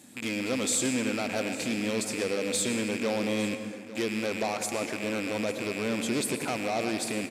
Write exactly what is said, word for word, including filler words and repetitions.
games. I'm assuming they're not having team meals together. I'm assuming they're going in, getting their box lunch or dinner and going back to the room. So just the camaraderie standpoint.